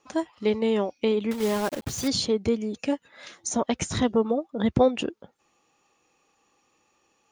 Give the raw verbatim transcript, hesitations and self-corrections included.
les néons et lumières psychédéliques sont extrêmement répandus.